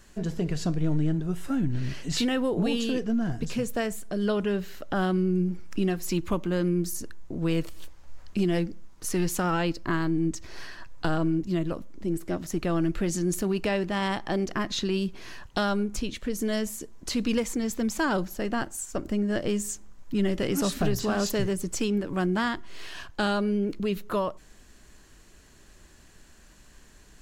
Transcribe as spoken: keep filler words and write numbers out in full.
To think of somebody on the end of a phone. And it's Do you know what more we? To it than that, because there's a lot of um, you know, obviously problems with, you know, suicide and um, you know, a lot of things obviously go on in prison. So we go there and actually um, teach prisoners to be listeners themselves. So that's something that is, you know, that is that's offered fantastic. As well. So there's a team that run that. Um, we've got